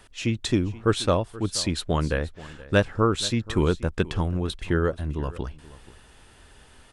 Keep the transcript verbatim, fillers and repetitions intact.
She, too, herself, would cease one day. Let her see to it that the tone was pure and lovely.